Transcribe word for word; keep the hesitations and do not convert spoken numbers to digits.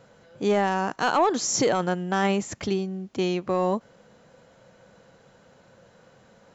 Yeah, I, I want to sit on a nice clean table